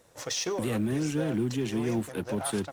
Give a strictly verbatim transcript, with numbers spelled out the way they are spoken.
Wiemy, że ludzie żyją w epoce